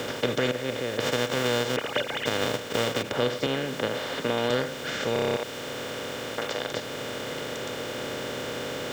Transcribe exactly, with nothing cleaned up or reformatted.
it brings me to be posting the smaller, short